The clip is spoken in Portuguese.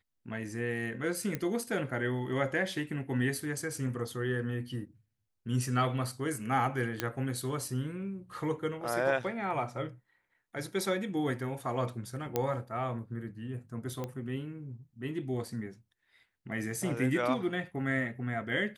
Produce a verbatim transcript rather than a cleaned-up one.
Mas é, mas assim, eu tô gostando, cara. Eu, eu até achei que no começo ia ser assim, o professor ia meio que me ensinar algumas coisas, nada, ele já começou assim, colocando Ah, você pra é? apanhar lá, sabe? Mas o pessoal é de boa, então eu falo, ó, tô começando agora, tal, meu primeiro dia. Então o pessoal foi bem, bem de boa assim mesmo. Mas é Ah, assim, tem de legal. tudo, né? Como é, como é aberto.